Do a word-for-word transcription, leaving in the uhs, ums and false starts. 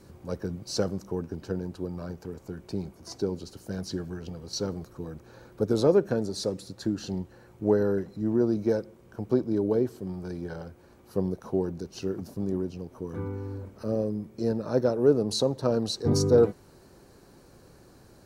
like a seventh chord can turn into a ninth or a thirteenth. It's still just a fancier version of a seventh chord. But there's other kinds of substitution where you really get completely away from the uh, from the chord that you're, from the original chord. Um, in I Got Rhythm, sometimes instead of